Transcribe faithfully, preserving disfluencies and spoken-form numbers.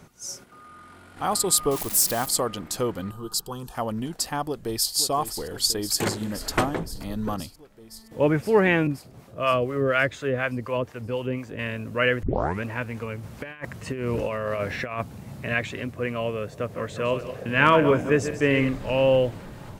I also spoke with Staff Sergeant Tobin, who explained how a new tablet-based software saves his unit time and money. Well, beforehand, uh, we were actually having to go out to the buildings and write everything, and having going back to our uh, shop and actually inputting all the stuff ourselves. Now, with this being all